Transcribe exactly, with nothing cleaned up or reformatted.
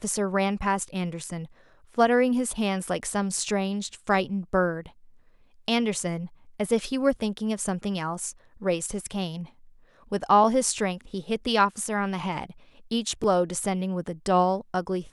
officer ran past Anderson, fluttering his hands like some strange, frightened bird. Anderson, as if he were thinking of something else, raised his cane. With all his strength, he hit the officer on the head, each blow descending with a dull, ugly